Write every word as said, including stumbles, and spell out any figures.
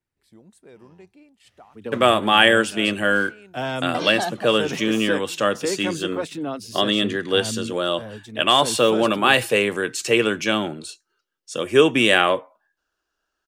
About Myers being hurt, um, uh, Lance McCullers Junior will start the season the on the injured list um, as well. Uh, and also one of my favorites, Taylor Jones. So he'll be out.